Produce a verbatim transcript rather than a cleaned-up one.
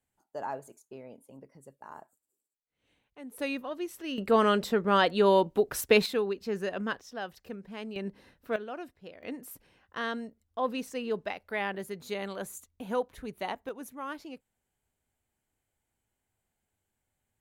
that I was experiencing because of that. And so you've obviously gone on to write your book Special, which is a much-loved companion for a lot of parents. Um, obviously, your background as a journalist helped with that, but was writing a